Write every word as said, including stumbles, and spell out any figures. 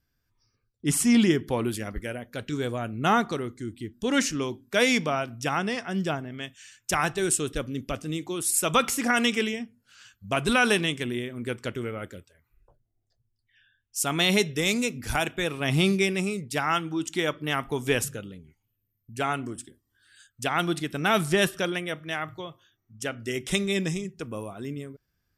इसीलिए पौलुस यहां पे कह रहा है कटु व्यवहार ना करो, क्योंकि पुरुष लोग कई बार जाने अनजाने में चाहते हुए सोचते अपनी पत्नी को सबक सिखाने के लिए, बदला लेने के लिए उनके साथ कटु व्यवहार करते हैं। समय ही देंगे, घर पे रहेंगे नहीं, जानबूझ के अपने आप को व्यस्त कर लेंगे, जानबूझ के जानबूझ के इतना व्यस्त कर लेंगे अपने आप को, जब देखेंगे नहीं तो बवाल ही नहीं होगा।